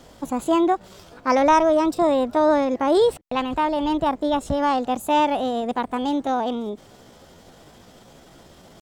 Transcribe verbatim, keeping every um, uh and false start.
Estamos haciendo a lo largo y ancho de todo el país. Lamentablemente Artigas lleva el tercer eh, departamento en